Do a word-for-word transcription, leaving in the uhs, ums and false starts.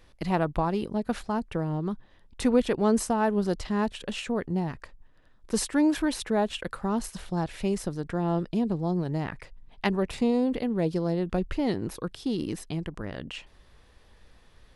It had a body like a flat drum, to which at one side was attached a short neck. The strings were stretched across the flat face of the drum and along the neck, and were tuned and regulated by pins or keys and a bridge.